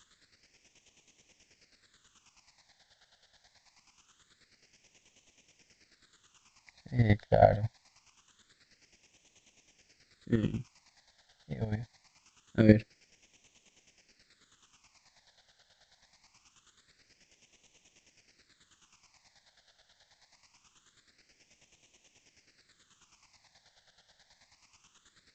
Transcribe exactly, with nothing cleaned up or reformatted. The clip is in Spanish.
Eh, claro, sí, sí, obvio. A ver,